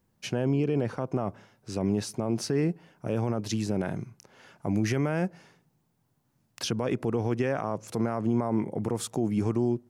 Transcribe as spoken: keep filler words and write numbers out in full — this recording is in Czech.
značné míry nechat na zaměstnanci a jeho nadřízeném. A můžeme třeba i po dohodě, a v tom já vnímám obrovskou výhodu